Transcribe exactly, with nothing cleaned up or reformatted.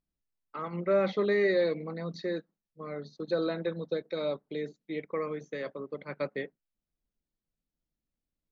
আমরা আসলে আহ, মানে হচ্ছে তোমার সুইজারল্যান্ডের মতো একটা প্লেস ক্রিয়েট করা হয়েছে আপাতত ঢাকাতে।